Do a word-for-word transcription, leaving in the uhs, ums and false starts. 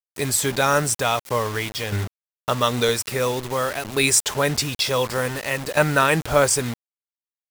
in Sudan's Darfur region. Among those killed were at least twenty children and a nine-person